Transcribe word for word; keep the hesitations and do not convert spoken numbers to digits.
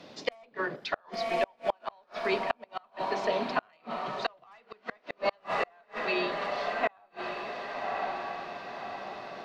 staggered terms. We don't want all three coming off at the same time. So I would recommend that we have